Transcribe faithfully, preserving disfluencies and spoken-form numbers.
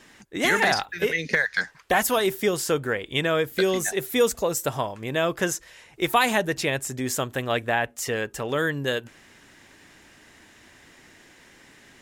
Yeah, you're basically the it, main character. That's why it feels so great. You know, it feels yeah. it feels close to home. You know, because if I had the chance to do something like that, to to learn the